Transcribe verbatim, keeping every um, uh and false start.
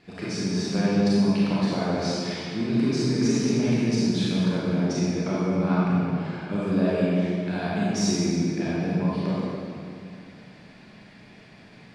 Because of this variant monkeypox virus, we look at some existing mechanisms from COVID nineteen that overlap and overlay uh, into uh, the monkeypox